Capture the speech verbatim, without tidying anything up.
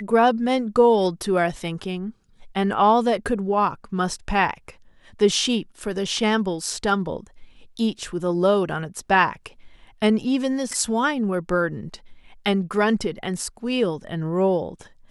Grub meant gold to our thinking, and all that could walk must pack. The sheep for the shambles stumbled, each with a load on its back, and even the swine were burdened, and grunted and squealed and rolled.